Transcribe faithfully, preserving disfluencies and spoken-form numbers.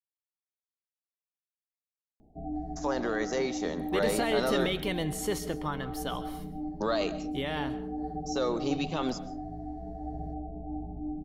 Slenderization, They right? decided Another... to make him insist upon himself. Right. Yeah. So he becomes